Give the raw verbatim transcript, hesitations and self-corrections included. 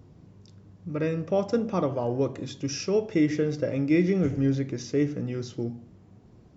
but an important part of our work is to show patients that engaging with music is safe and useful